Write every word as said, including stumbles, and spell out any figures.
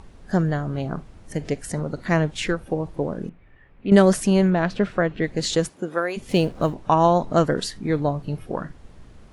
"Come now, ma'am," said Dixon with a kind of cheerful authority. "You know seeing Master Frederick is just the very thing of all others you're longing for."